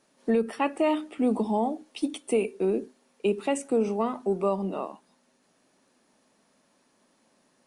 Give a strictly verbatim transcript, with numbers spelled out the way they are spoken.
Le cratère plus grand Pictet E est presque joint au bord nord.